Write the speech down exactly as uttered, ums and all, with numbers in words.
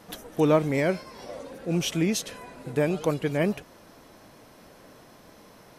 Polarmeer umschließt den Kontinent.